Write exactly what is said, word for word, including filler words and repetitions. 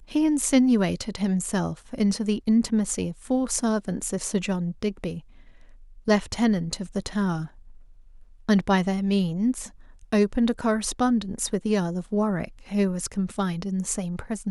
He insinuated himself into the intimacy of four servants of Sir John Digby, Lieutenant of the Tower, and by their means opened a correspondence with the Earl of Warwick, who was confined in the same prison.